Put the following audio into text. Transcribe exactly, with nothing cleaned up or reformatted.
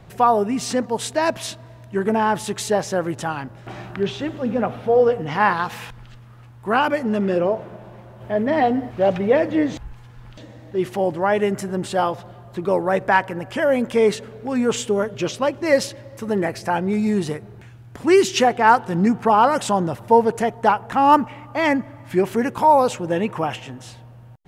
Follow these simple steps, you're gonna have success every time. You're simply gonna fold it in half, grab it in the middle, and then grab the edges. They fold right into themselves to go right back in the carrying case, where you'll store it just like this till the next time you use it. Please check out the new products on the fovatech dot com and feel free to call us with any questions.